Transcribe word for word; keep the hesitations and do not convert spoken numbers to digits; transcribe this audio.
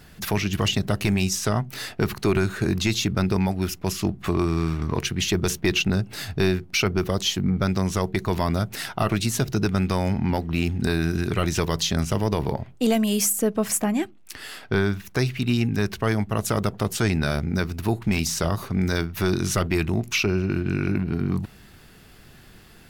tworzyć właśnie takie miejsca, w których dzieci będą mogły w sposób y, oczywiście bezpieczny y, przebywać, będą zaopiekowane, a rodzice wtedy będą mogli y, realizować się zawodowo. Ile miejsc powstanie? W tej chwili trwają prace adaptacyjne w dwóch miejscach w Zabielu przy